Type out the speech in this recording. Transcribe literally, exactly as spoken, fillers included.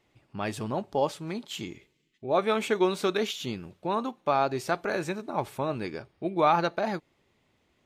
mas eu não posso mentir. O avião chegou no seu destino. Quando o padre se apresenta na alfândega, o guarda pergunta: